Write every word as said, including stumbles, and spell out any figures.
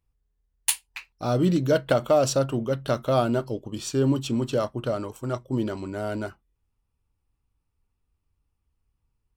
abiri gattako asatu gattako ana okubiseemu kimu kyakutaano ofuna kkumi na munaana.